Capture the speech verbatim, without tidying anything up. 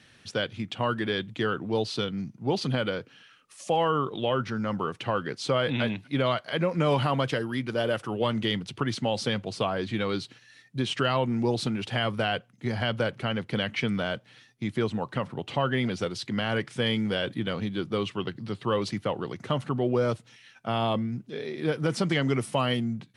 that he targeted Garrett Wilson. Wilson had a far larger number of targets. So I, mm. I you know, I, I don't know how much I read to that after one game. It's a pretty small sample size. You know, is does Stroud and Wilson just have that have that kind of connection that he feels more comfortable targeting? Is that a schematic thing that, you know, he did, those were the, the throws he felt really comfortable with? Um, that's something I'm going to find